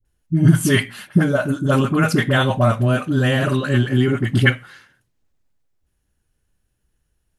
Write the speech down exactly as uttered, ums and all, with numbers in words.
Sí, la- las locuras que, que hago para poder leer el, el libro que quiero.